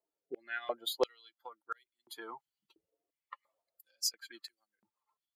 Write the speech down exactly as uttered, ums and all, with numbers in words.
will now just literally plug right into the S X V two hundred.